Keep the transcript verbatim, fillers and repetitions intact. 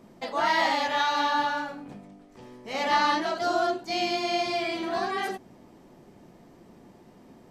Guerra, erano tutti